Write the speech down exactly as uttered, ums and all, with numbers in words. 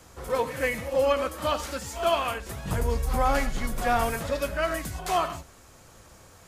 Profane form across the stars, I will grind you down until the very spot